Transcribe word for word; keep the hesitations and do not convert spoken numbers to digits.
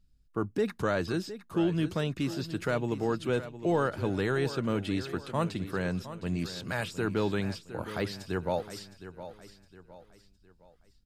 For big prizes, big cool prizes, new playing pieces cool to travel the boards with, or hilarious or emojis for taunting friends when you smash their buildings or heist their vaults.